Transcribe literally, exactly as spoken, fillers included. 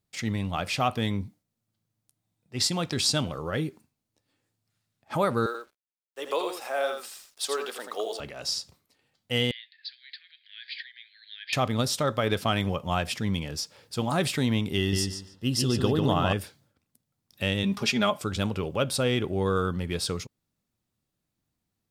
streaming, live shopping, they seem like they're similar, right? However, they both have sort of different goals, I guess. And so when we talk about live streaming or live shopping, let's start by defining what live streaming is. So live streaming is, is basically, basically going, going live, live and pushing it out, for example, to a website or maybe a social